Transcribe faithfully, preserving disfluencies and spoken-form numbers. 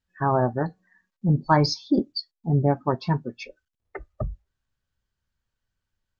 however, implies heat and therefore temperature.